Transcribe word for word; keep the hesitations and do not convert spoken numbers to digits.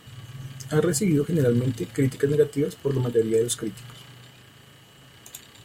Ha recibido generalmente críticas negativas por la mayoría de los críticos.